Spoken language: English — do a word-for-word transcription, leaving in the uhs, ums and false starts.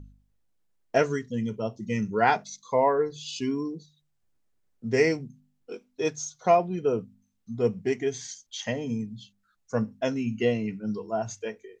everything about the game. Wraps, cars, shoes. They, it's probably the the biggest change from any game in the last decade.